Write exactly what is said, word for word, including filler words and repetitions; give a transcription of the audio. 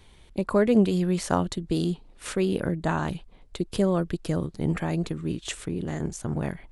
Accordingly, he resolved to be free or die, to kill or be killed in trying to reach free land somewhere.